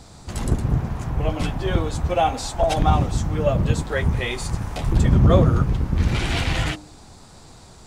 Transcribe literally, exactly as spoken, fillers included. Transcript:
What I'm going to do is put on a small amount of squeal out disc brake paste to the rotor.